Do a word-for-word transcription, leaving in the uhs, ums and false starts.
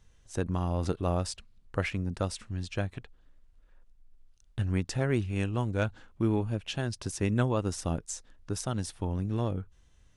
said Miles at last, brushing the dust from his jacket. "And we tarry here longer, we will have chance to see no other sights. The sun is falling low."